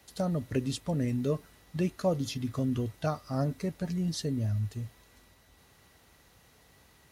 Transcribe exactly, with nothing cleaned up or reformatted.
stanno predisponendo dei codici di condotta anche per gli insegnanti.